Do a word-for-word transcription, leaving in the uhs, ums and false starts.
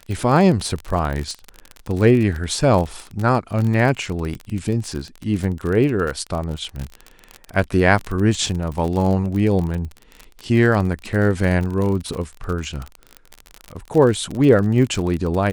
If I am surprised, the lady herself not unnaturally evinces even greater astonishment at the apparition of a lone wheelman here on the caravan roads of Persia. Of course, we are mutually delighted.